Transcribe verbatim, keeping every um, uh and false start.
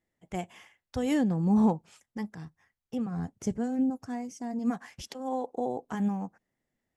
で、というのも、なんか今自分の会社に、まあ、人をあの